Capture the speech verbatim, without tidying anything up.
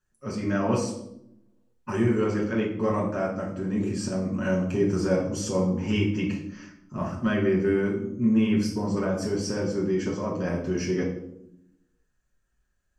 az Ineos. A jövő azért elég garantáltnak tűnik, hiszen olyan kétezer-huszonhétig a meglévő név szponzorációs szerződés az ad lehetőséget